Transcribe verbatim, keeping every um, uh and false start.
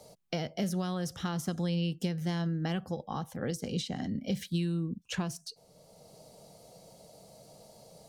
as well as possibly give them medical authorization if you trust